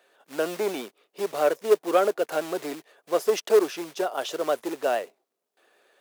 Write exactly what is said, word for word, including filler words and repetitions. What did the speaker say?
नंदिनी ही भारतीय पुराण कथांमधील वसिष्ठ ऋषींच्या आश्रमातील गाय.